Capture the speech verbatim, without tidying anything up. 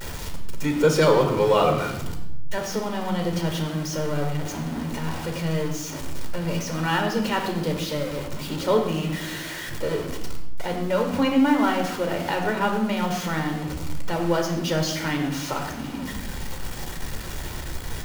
That's the outlook of a lot of men. That's the one I wanted to touch on. I'm so glad we had something like that because, okay, so when I was with Captain Dipshit, he told me that at no point in my life would I ever have a male friend that wasn't just trying to fuck me.